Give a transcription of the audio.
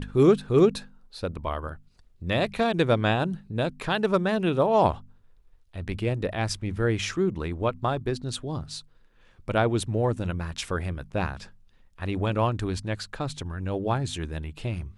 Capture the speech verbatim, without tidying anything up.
hoot, hoot, said the barber. "Nae kind of a man, nae kind of a man at all," and began to ask me very shrewdly what my business was. But I was more than a match for him at that, and he went on to his next customer no wiser than he came.